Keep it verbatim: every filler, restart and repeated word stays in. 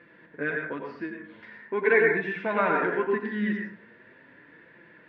É, pode ser. Ô, Greg, deixa eu te falar, eu vou ter que